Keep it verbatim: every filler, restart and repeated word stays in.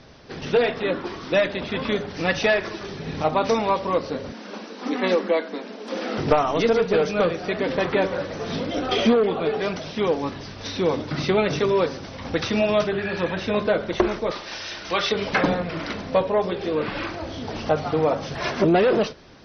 Дайте, дайте чуть-чуть начать, а потом вопросы. Михаил, как вы? Да, вот скажите, вы знали, что... все как хотят все узнать, прям все, вот все. С чего началось? Почему много бизнесов? Почему так? Почему кост? В общем, э, попробуйте вот отдуваться. Наверное,